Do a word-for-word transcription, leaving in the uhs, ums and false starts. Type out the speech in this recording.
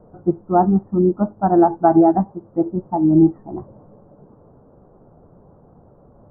vestuarios únicos para las variadas especies alienígenas.